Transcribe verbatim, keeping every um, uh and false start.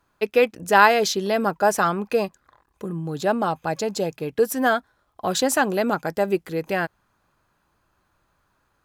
Jacket जाय आशिल्लें म्हाका सामकें पूण म्हज्या मापाचें जॅकेटच ना अशें सांगलें म्हाका त्या विक्रेत्यान.